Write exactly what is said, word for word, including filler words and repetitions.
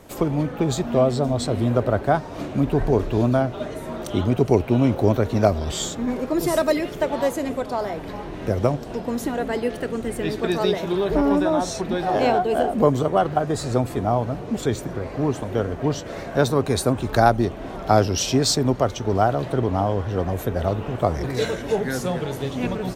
Foi muito exitosa a nossa vinda para cá, muito oportuna e muito oportuno o encontro aqui em Davos. Uhum. E como o senhor avalia o que está acontecendo em Porto Alegre? Perdão? Como o senhor avalia o que está acontecendo em Porto Alegre? O presidente Lula já condenado por dois a zero. É, dois a zero. Vamos aguardar a decisão final, né? Não sei se tem recurso, não tem recurso. Essa é uma questão que cabe à Justiça e, no particular, ao Tribunal Regional Federal de Porto Alegre. Corrupção, presidente.